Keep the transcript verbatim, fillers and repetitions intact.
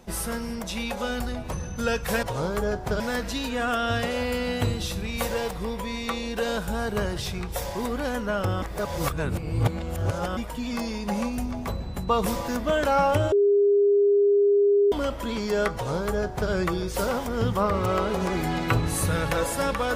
संजीवन लखन भरत न जियाए श्री रघुवीर हरषि पुरना कीन्ही बहुत बड़ा प्रिय भरत ही सब भाई सहस